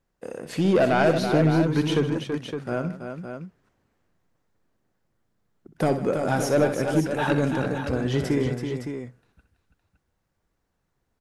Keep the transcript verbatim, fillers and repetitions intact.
في العاب ستوري مود بتشدك، فاهم؟ طب هسألك اكيد حاجه، انت انت جي تي ايه